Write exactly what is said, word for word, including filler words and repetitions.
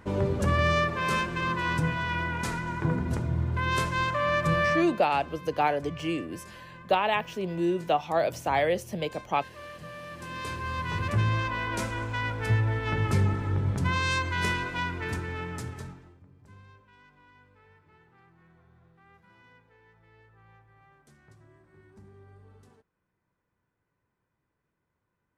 True God was the God of the Jews. God actually moved the heart of Cyrus to make a proclamation.